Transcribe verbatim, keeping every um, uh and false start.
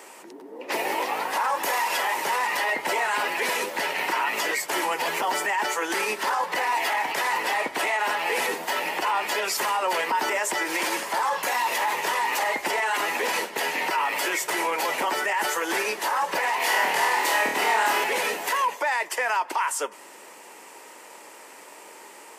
How bad can I be? I'm just doing what comes naturally. How bad can I be? I'm just following my destiny. How bad can I be? I'm just doing what comes naturally. How bad can I be? How bad can I possibly?